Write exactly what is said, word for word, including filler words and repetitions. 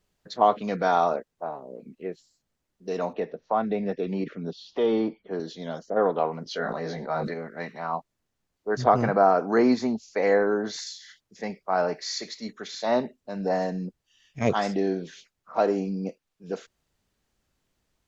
talking about um, if they don't get the funding that they need from the state, because you know the federal government certainly isn't going to do it right now. They're talking Hmm. about raising fares, I think by like sixty percent, and then Yikes. kind of cutting the